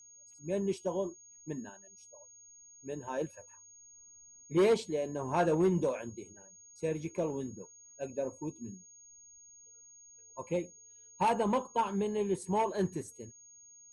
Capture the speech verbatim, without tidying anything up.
من نشتغل؟ من هنا نشتغل من هاي الفتحه. ليش؟ لانه هذا ويندو عندي هنا، سيرجيكال ويندو اقدر افوت منه. اوكي، هذا مقطع من السمول انتستين.